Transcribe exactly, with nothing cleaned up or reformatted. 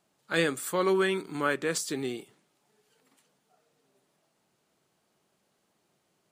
I am following my destiny.